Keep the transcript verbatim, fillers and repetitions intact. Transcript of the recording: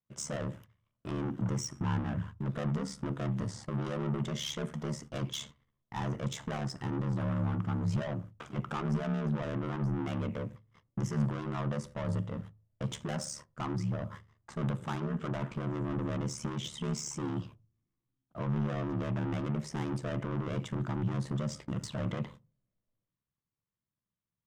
itself in this manner. Look at this, look at this. So we are able to just shift this H as H plus, and this double bond comes here. It comes here means what? It becomes negative. This is going out as positive. H plus comes here. So the final product here we're going to get is C H three C. Over here we get a negative sign. So I told you H will come here. So just let's write it.